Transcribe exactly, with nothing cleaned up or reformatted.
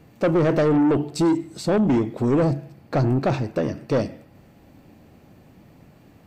特別係第六節所描繪咧，更加係得人驚。